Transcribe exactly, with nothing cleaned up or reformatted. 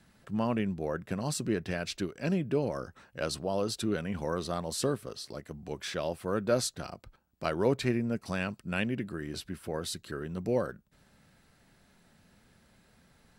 The mounting board can also be attached to any door as well as to any horizontal surface, like a bookshelf or a desktop, by rotating the clamp ninety degrees before securing the board.